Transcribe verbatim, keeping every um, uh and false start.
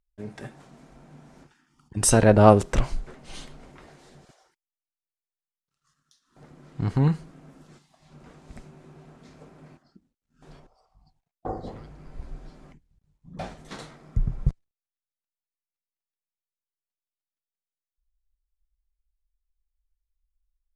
Pensare ad altro. Mhm.